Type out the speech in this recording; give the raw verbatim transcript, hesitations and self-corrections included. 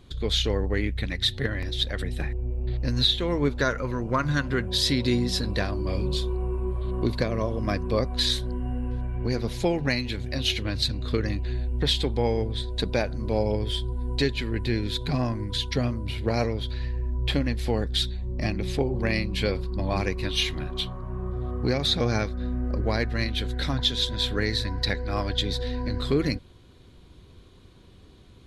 store where you can experience everything. In the store, we've got over one hundred C Ds and downloads. We've got all of my books. We have a full range of instruments, including crystal bowls, Tibetan bowls, didgeridoos, gongs, drums, rattles, tuning forks, and a full range of melodic instruments. We also have a wide range of consciousness-raising technologies, including